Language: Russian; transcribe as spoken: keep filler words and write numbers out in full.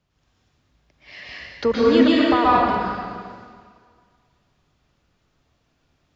турнир пабг.